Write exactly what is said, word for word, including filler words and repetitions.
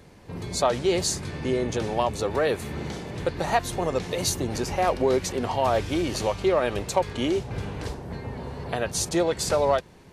So yes, the engine loves a rev, but perhaps one of the best things is how it works in higher gears. Like here I am in top gear, and it still accelerates.